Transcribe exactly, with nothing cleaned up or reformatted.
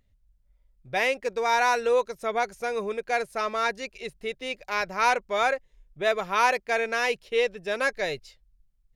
Bank द्वारा लोकसभक सङ्ग हुनकर सामाजिक स्थितिक आधार पर व्यवहार करनाइ खेदजनक अछि।